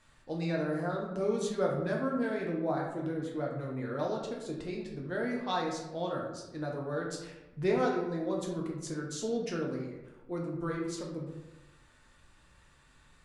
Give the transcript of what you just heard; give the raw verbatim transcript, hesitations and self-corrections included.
On the other hand, those who have never married a wife or those who have no near relatives attain to the very highest honors. In other words, they are the only ones who were considered soldierly or the bravest of the